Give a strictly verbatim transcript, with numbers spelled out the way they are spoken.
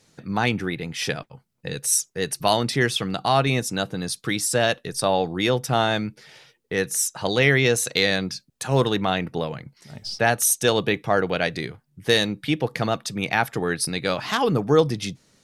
mind reading show. It's it's volunteers from the audience. Nothing is preset. It's all real time. It's hilarious and totally mind blowing. Nice. That's still a big part of what I do. Then people come up to me afterwards and they go, "How in the world did you